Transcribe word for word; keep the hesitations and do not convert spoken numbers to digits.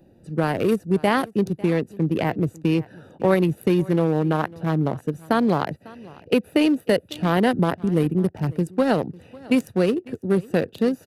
rays without interference from the atmosphere or any seasonal or nighttime loss of sunlight. It seems that China might be leading the pack as well. This week, researchers